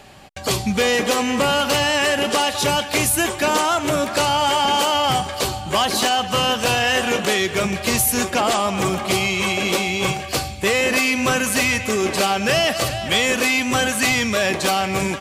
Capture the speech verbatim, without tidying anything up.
बेगम बगैर बादशाह किस काम का, बादशाह बगैर बेगम किस काम की। तेरी मर्जी तू जाने, मेरी मर्जी मैं जानूं।